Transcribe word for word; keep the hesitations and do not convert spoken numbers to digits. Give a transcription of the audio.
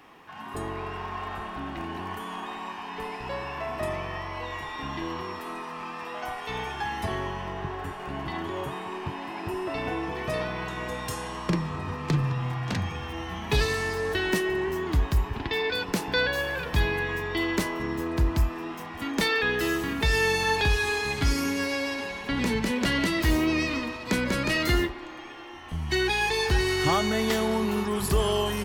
همه اون روزایی